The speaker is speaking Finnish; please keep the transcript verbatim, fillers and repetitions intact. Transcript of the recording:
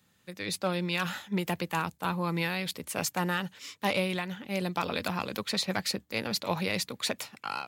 erityistoimia, mitä pitää ottaa huomioon. Ja just itse asiassa tänään tai eilen, eilen Palloliiton hallituksessa hyväksyttiin tämmöiset ohjeistukset äh,